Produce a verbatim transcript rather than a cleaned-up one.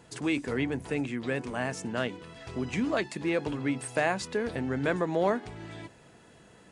week or even things you read last night. Would you like to be able to read faster and remember more?